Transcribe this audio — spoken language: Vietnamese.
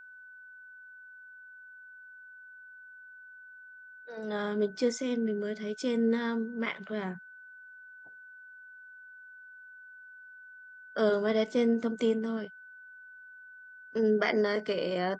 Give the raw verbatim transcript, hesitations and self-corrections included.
Ừm, ờ, mình chưa xem, mình mới thấy trên, a, mạng thôi à. Ừ, mới thấy trên thông tin thôi. Ừm, bạn, ờ, kể, ờ